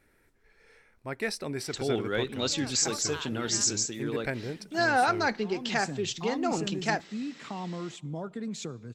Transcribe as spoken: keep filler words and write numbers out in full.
My guest on this episode Told, of the right? podcast, unless you're just like such a narcissist that you're like, no, nah, I'm not going to get catfished again. No one can catfish. E-commerce marketing service